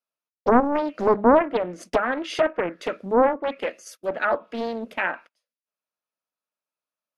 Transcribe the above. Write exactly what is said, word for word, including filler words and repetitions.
Only Glamorgan's Don Shepherd took more wickets without being capped.